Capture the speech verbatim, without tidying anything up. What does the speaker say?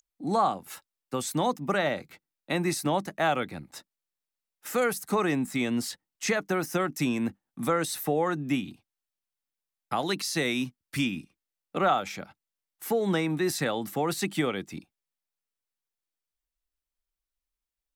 Love does not brag and is not arrogant. First Corinthians chapter thirteen, verse four d. Alexei P. Russia. Full name withheld for security.